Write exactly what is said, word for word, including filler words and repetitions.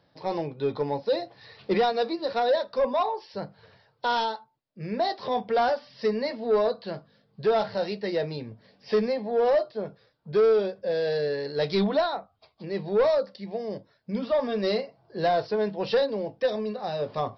en train donc de commencer, eh bien, Navi Zecharia commence à mettre en place ces névouot de Acharit Hayamim, ces névouot de euh, la Géoula, névouot qui vont nous emmener la semaine prochaine où on termine, euh, enfin,